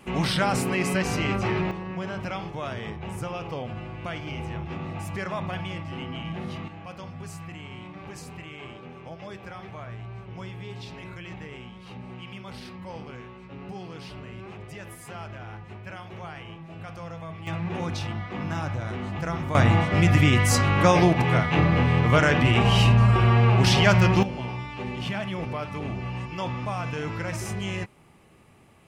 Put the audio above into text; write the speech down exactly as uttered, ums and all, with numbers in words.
Ужасные соседи, мы на трамвае золотом поедем. Сперва помедленней, потом быстрей, быстрей. О, мой трамвай, мой вечный холидей. И мимо школы, булочной, детсада. Трамвай, которого мне очень надо. Трамвай, медведь, голубка, воробей. Уж я-то думал, я не упаду, но падаю краснее.